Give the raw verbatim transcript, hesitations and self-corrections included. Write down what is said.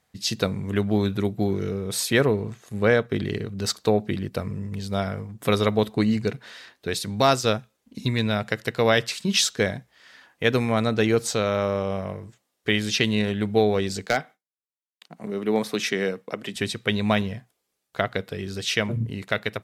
идти там в любую другую сферу, в веб или в десктоп, или там, не знаю, в разработку игр. То есть база именно как таковая техническая, я думаю, она дается при изучении любого языка. Вы в любом случае обретете понимание, как это и зачем, и как это